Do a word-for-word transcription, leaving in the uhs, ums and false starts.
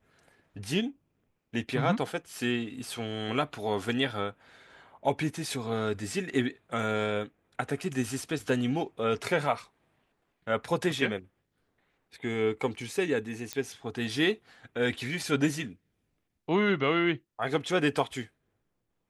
Deal, les pirates, Mhm. en fait, c'est, ils sont là pour euh, venir euh, empiéter sur euh, des îles et euh, attaquer des espèces d'animaux euh, très rares, euh, Ok. protégés même. Parce que, comme tu le sais, il y a des espèces protégées euh, qui vivent sur des îles. Oui, oui, bah oui, oui. Par exemple, tu vois, des tortues.